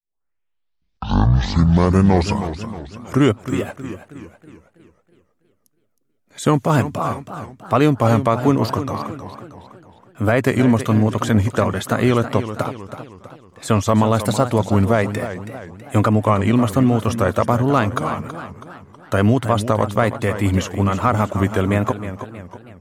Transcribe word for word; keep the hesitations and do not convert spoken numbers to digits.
Ensimmäinen osa. Ryöppyjä. Se on pahempaa. Paljon pahempaa kuin uskotaan. Väite ilmastonmuutoksen hitaudesta ei ole totta. Se on samanlaista satua kuin väite, jonka mukaan ilmastonmuutosta ei tapahdu lainkaan. Tai muut vastaavat väitteet ihmiskunnan harhakuvitelmien